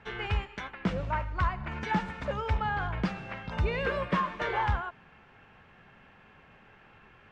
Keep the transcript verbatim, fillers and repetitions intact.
Feel like life is just too much. You got